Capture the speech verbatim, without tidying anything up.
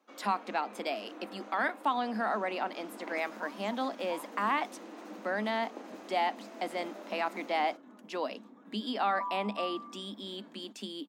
talked about today. If you aren't following her already on Instagram, her handle is at Bernadebt, as in pay off your debt, joy. B E R N A D E B T